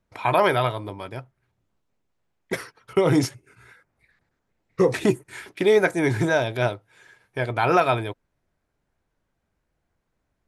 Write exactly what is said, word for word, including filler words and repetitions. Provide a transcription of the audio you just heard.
바람에 날아간단 말이야? 그럼 이제 피, 피레미 낙지는 그냥 약간 약간 날아가는 역.